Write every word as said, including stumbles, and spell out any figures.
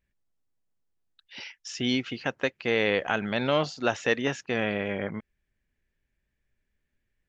Sí, fíjate que al menos las series que